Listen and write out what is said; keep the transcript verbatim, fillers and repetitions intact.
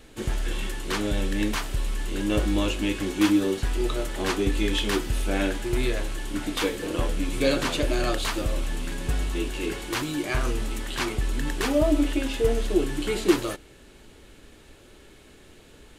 You know what I mean? Ain't nothing much making videos. Okay. On vacation with the fam. Yeah. You can check that out. You gotta have to check that out still. Vacation. We are on vacation. We're on vacation. So vacation is done.